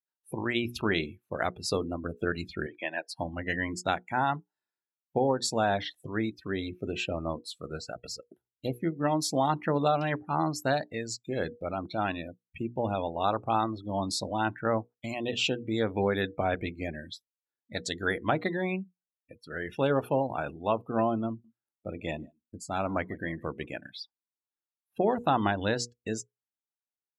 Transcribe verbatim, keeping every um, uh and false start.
three three for episode number thirty-three. Again, that's homemegagreens.com forward slash three three for the show notes for this episode. If you've grown cilantro without any problems, that is good. But I'm telling you, people have a lot of problems growing cilantro, and it should be avoided by beginners. It's a great microgreen. It's very flavorful. I love growing them. But again, it's not a microgreen for beginners. Fourth on my list is